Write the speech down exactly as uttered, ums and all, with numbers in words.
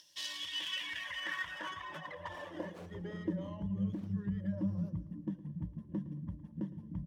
To be on the street.